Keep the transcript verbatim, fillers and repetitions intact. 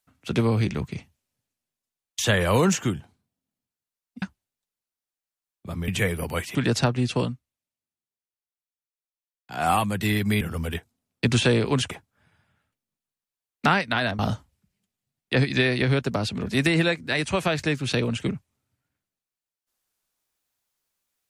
Så det var jo helt okay. Sagde jeg undskyld? Ja. Hvad mente jeg ikke oprigtigt? Skulle jeg tabe lige i tråden? Ja, men det mener du med det. Ja, du sagde undskyld. Nej, nej, nej, meget. Jeg, det, jeg hørte det bare som det. Det er heller ikke, nej, jeg tror faktisk slet ikke, du sagde undskyld.